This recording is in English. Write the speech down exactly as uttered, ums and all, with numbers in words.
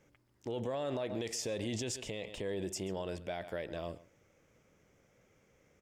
LeBron, like Nick said, he just can't carry the team on his back right now.